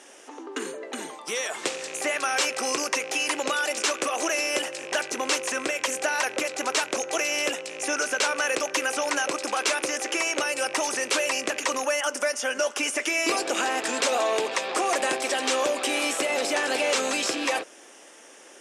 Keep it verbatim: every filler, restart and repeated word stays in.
迫り来る敵にもまれず曲は触れんなっても見つめ傷だらけってまた降臨する定まれどきなそんな言葉が続き前には当然トレーニングだけこのウェイアドベンチャーの奇跡もっと早く GO これだけじゃノーキー戦車投げる石や